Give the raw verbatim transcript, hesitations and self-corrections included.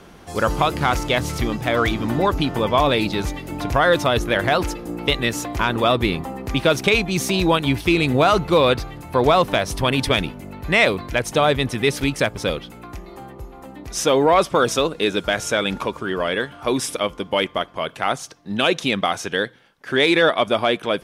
with our podcast guests to empower even more people of all ages to prioritise their health, fitness and well-being. Because K B C want you feeling well good for Wellfest twenty twenty. Now, let's dive into this week's episode. So Roz Purcell is a best-selling cookery writer, host of the Bite Back podcast, Nike ambassador, creator of the Hike Life